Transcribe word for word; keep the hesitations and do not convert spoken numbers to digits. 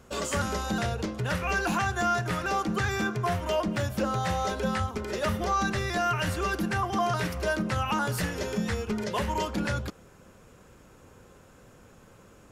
نبع الحنان وللطيب مضرب مثاله، يا اخواني يا عزوتنا وقت المعاسير، مبروك لكم.